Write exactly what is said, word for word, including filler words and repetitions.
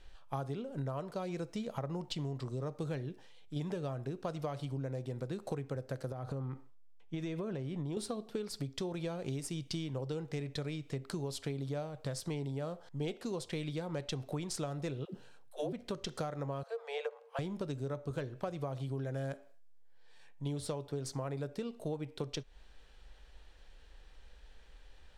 அதில் நான்காயிரத்தி அறுநூற்றி மூன்று இறப்புகள் இந்த ஆண்டு பதிவாகியுள்ளன என்பது குறிப்பிடத்தக்கதாகும். இதேவேளை new south Wales, Victoria, ACT, northern territory, தெற்கு ஆஸ்திரேலியா, டஸ்மேனியா, மேற்கு ஆஸ்திரேலியா மற்றும் குயின்ஸ்லாந்தில் கோவிட் தொற்று காரணமாக மேலும் ஐம்பது இறப்புகள் பதிவாகியுள்ளன. நியூ சவுத் வேல்ஸ் மாநிலத்தில் கோவிட் தொற்று